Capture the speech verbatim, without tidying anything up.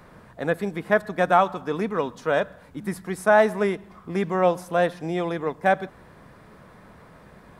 And I think we have to get out of the liberal trap. It is precisely liberal slash neoliberal capital